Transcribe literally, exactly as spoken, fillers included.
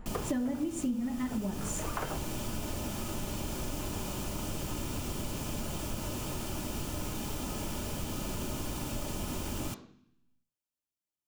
So let me see him at once.